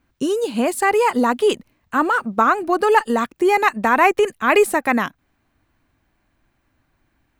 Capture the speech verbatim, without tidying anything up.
ᱤᱧ ᱦᱮᱸ ᱥᱟᱹᱨᱤᱭᱟᱜ ᱞᱟᱹᱜᱤᱫ ᱟᱢᱟᱜ ᱵᱟᱝ ᱵᱚᱫᱚᱞᱟᱜ ᱞᱟᱹᱠᱛᱤᱭᱟᱱᱟᱜ ᱫᱟᱨᱟᱭᱛᱮᱧ ᱟᱹᱲᱤᱥ ᱟᱠᱟᱱᱟ ᱾